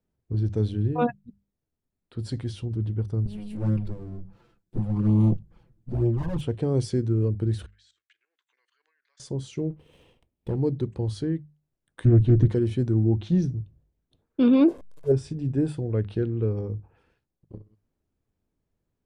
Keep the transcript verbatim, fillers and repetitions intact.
Aux États-Unis, Ouais. toutes ces questions de liberté individuelle, de, de voilà, de- voilà, chacun essaie de un peu d'exprimer ses ascensions d'un mode de pensée que- qui a été qualifié de wokisme. Mhm. C'est l'idée selon laquelle euh,